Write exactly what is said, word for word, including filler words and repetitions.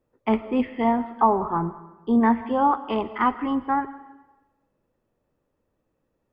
Stephen Oldham y nació en Accrington,